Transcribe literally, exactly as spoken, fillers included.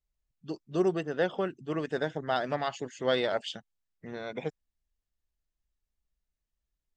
دو- دوره بيتداخل دوره بيتداخل مع امام عاشور شويه قفشه. م- بحس